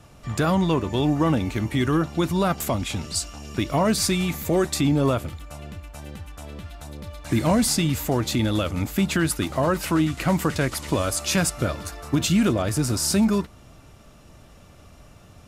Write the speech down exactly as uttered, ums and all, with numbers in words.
Downloadable running computer with lap functions, the R C fourteen eleven. The R C fourteen eleven features the R three Comfortex Plus chest belt, which utilizes a single